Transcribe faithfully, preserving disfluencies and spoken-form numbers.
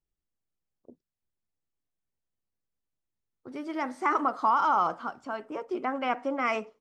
Chứ chứ làm sao mà khó ở, thời, thời tiết thì đang đẹp thế này.